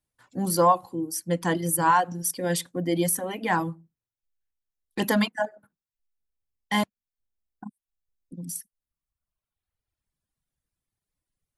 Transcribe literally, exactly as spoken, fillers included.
uns óculos metalizados que eu acho que poderia ser legal. Eu também estava é, isso.